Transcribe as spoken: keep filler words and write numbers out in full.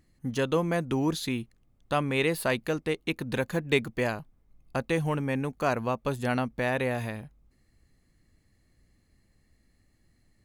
ਜਦੋਂ ਮੈਂ ਦੂਰ ਸੀ ਤਾਂ ਮੇਰੇ ਸਾਈਕਲ 'ਤੇ ਇੱਕ ਦਰੱਖਤ ਡਿੱਗ ਪਿਆ ਅਤੇ ਹੁਣ ਮੈਨੂੰ ਘਰ ਵਾਪਸ ਜਾਣਾ ਪੈ ਰਿਹਾ ਹੈ।